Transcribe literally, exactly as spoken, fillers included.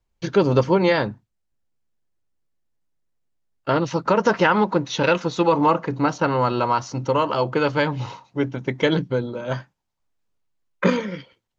شركة فودافون يعني. انا فكرتك يا عم كنت شغال في السوبر ماركت مثلا ولا مع السنترال او كده، فاهم؟ كنت بتتكلم في ال...